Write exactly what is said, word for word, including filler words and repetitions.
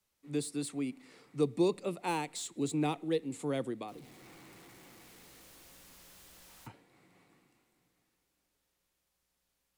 this this week. The book of Acts was not written for everybody.